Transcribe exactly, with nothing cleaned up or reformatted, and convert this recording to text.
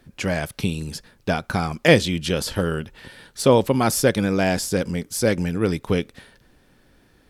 DraftKings dot com, as you just heard. So for my second and last segment, segment really quick,